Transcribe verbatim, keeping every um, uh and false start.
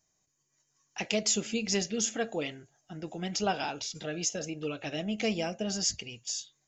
Aquest sufix és d'ús freqüent en documents legals, revistes d'índole acadèmica i altres escrits.